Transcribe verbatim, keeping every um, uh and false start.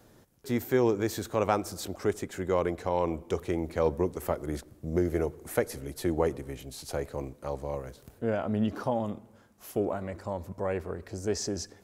Do you feel that this has kind of answered some critics regarding Khan ducking Kell Brook, the fact that he's moving up effectively two weight divisions to take on Alvarez? Yeah, I mean, you can't fault Amir Khan for bravery, because this is